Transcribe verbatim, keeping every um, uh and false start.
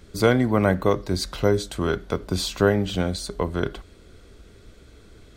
It was only when I got this close to it that the strangeness of it